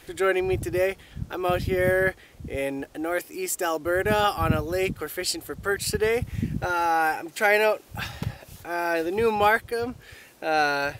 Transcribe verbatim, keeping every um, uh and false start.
For joining me today. I'm out here in northeast Alberta on a lake. We're fishing for perch today. Uh, I'm trying out uh, the new Markham uh,